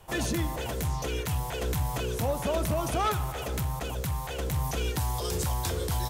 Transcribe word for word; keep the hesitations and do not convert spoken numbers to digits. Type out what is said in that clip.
Son son son son.